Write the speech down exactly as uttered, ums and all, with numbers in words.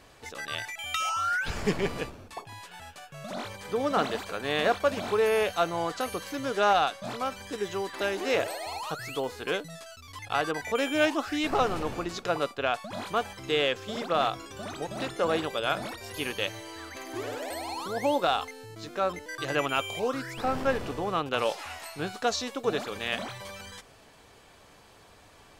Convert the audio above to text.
ですよね。どうなんですかね。やっぱりこれ、あの、ちゃんと粒が詰まってる状態で発動する。あ、でもこれぐらいのフィーバーの残り時間だったら、待って、フィーバー持ってった方がいいのかな、スキルで。その方が、時間、いやでもな、効率考えるとどうなんだろう。難しいとこですよね。